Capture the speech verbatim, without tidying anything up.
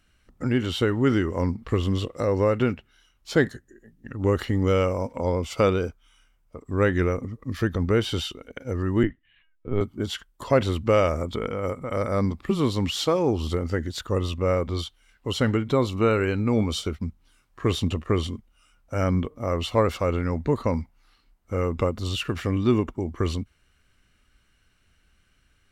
I need to say with you on prisons, although I don't think working there on a fairly regular, frequent basis every week, uh, it's quite as bad. Uh, and the prisoners themselves don't think it's quite as bad as I was saying, but it does vary enormously from prison to prison. And I was horrified in your book on uh, about the description of Liverpool prison.